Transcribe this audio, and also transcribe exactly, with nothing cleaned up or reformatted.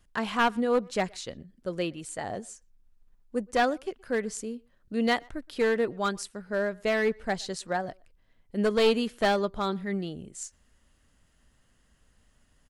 "I have no objection," the lady says. With delicate courtesy, Lunete procured at once for her a very precious relic, and the lady fell upon her knees.